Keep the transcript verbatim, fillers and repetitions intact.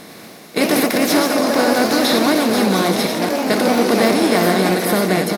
Это закричал голубой ладоши маленький мальчик, которому подарили оловянных солдатиков.